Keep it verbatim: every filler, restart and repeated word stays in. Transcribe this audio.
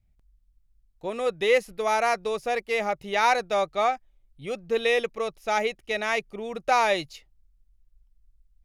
कोनो देश द्वारा दोसरकेँ हथियार दऽ कऽ युद्धलेल प्रोत्साहित केनाइ क्रूरता अछि।